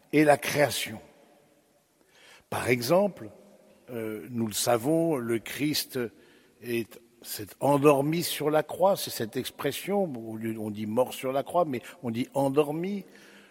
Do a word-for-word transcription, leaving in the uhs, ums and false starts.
et la création. Par exemple, euh, nous le savons, le Christ est, s'est endormi sur la croix, c'est cette expression, on dit mort sur la croix, mais on dit endormi.